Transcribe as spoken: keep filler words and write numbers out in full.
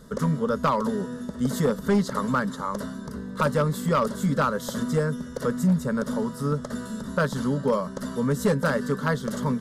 中国的道路的确非常漫长，它将需要巨大的时间和金钱的投资。但是如果我们现在就开始创